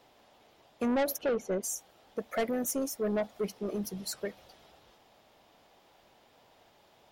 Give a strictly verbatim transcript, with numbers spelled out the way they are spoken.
In most cases, the pregnancies were not written into the script.